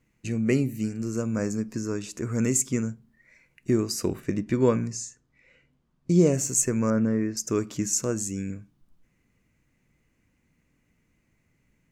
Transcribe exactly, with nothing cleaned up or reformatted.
Sejam bem-vindos a mais um episódio de Terror na Esquina. Eu sou o Felipe Gomes e essa semana eu estou aqui sozinho.